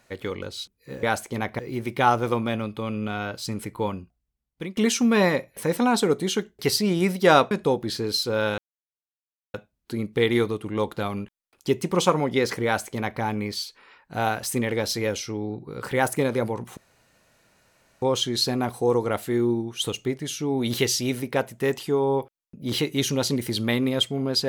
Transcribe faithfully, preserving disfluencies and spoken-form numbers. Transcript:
κιόλας. Χρειάστηκε να ειδικά δεδομένων των uh, συνθήκων. Πριν κλείσουμε, θα ήθελα να σε ρωτήσω και εσύ η ίδια μετώπισες uh, την περίοδο του lockdown και τι προσαρμογές χρειάστηκε να κάνεις uh, στην εργασία σου. Χρειάστηκε να διαμορφώσεις ένα χώρο γραφείου στο σπίτι σου, είχες ήδη κάτι τέτοιο, είχε, ήσουν ασυνηθισμένη ας πούμε σε